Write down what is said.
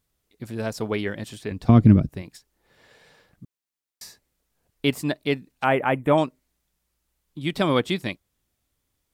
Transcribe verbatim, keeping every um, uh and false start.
if that's the way you're interested in talking about things. It's it. I I don't. You tell me what you think.